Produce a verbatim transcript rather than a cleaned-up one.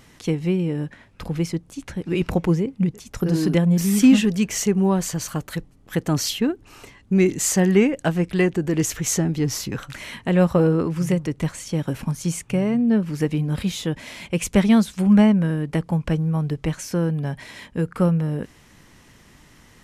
qui avez euh, trouvé ce titre et proposé le titre de ce euh, dernier livre. Si je dis que c'est moi, ça sera très prétentieux, mais ça l'est avec l'aide de l'Esprit Saint, bien sûr. Alors, euh, vous êtes tertiaire franciscaine, vous avez une riche expérience vous-même euh, d'accompagnement de personnes euh, comme... Euh,